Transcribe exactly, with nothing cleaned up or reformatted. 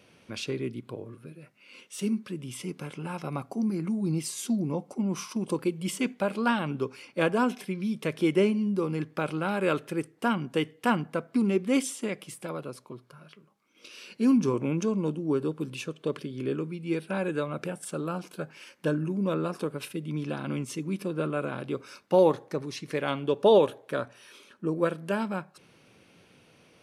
una serie di polvere. Sempre di sé parlava, ma come lui nessuno ho conosciuto che di sé parlando e ad altri vita chiedendo nel parlare altrettanta e tanta più ne desse a chi stava ad ascoltarlo. E un giorno, un giorno o due dopo il diciotto aprile, lo vidi errare da una piazza all'altra, dall'uno all'altro caffè di Milano, inseguito dalla radio. Porca, vociferando, porca! Lo guardava